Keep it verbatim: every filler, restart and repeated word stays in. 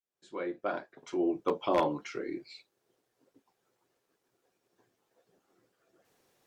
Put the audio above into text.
his way back toward the palm trees.